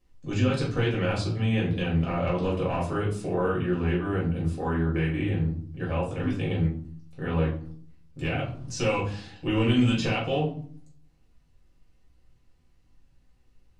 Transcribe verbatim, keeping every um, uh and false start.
Would you like to pray the Mass with me? And, and I, I would love to offer it for your labor and, and for your baby and your health and everything. And we were like, yeah. So we went into the chapel.